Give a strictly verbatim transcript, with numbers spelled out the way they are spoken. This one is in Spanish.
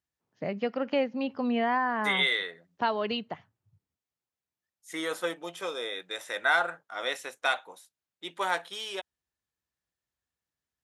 O sea, yo creo que es mi comida Sí. favorita. Sí, yo soy mucho de de cenar, a veces tacos. Y, pues, aquí